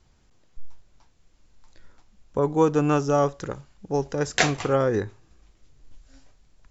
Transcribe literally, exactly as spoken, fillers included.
погода на завтра в алтайском крае